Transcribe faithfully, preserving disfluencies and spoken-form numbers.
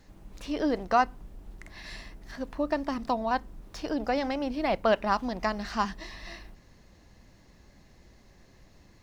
ที่อื่นก็คือพูดกันตามตรงว่าที่อื่นก็ยังไม่มีที่ไหนเปิดรับเหมือนกันนะคะ